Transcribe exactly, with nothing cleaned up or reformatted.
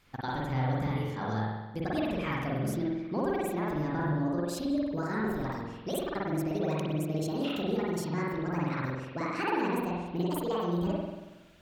ثقافتها وتاريخها. وبطبيعة الحال كمسلم موضوع الإسلام في اليابان هو موضوع شيق وغامض في رأيي، ليس فقط بالنسبة لي ولكن بالنسبة لشريحة كبيرة من الشباب في الوطن العربي، وهذا ما لمسته من الأسئلة اللي